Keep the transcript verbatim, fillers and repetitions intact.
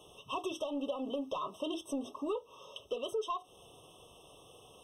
hatte ich dann wieder einen Blinddarm. Finde ich ziemlich cool. Der Wissenschaft